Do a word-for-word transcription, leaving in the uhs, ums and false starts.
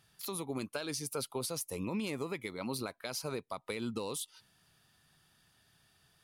estos documentales y estas cosas, tengo miedo de que veamos La Casa de Papel dos